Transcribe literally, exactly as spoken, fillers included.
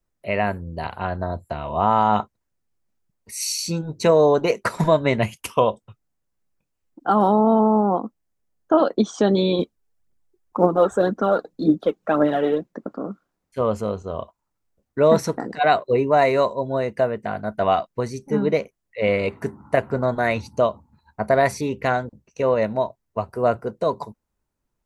選んだあなたは、慎重でこまめな人。ああ、と一緒に行動するといい結果を得られるってこと？そうそうそう。ろうそ確かに。くからお祝いを思い浮かべたあなたは、ポジティブうん。で、えー屈託のない人。新しい環境へもワクワクと